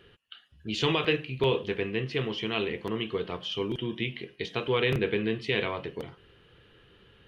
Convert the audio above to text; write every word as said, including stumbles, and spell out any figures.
Gizon batekiko dependentzia emozional, ekonomiko eta absolututik estatuaren dependentzia erabatekora.